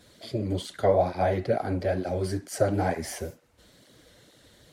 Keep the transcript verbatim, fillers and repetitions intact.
Muskauer Heide an der Lausitzer Neiße.